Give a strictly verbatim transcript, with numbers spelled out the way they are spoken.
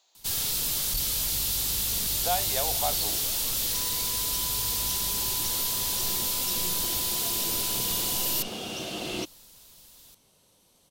Да, я ухожу.